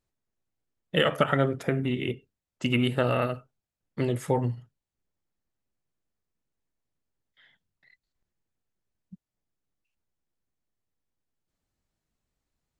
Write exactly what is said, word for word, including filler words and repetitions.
ايه اكتر حاجة بتحبي تجيبيها من الفرن؟